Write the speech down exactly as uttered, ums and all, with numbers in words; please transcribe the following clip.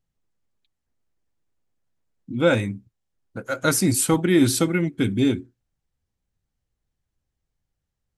Véi, a- assim, sobre, sobre o M P B.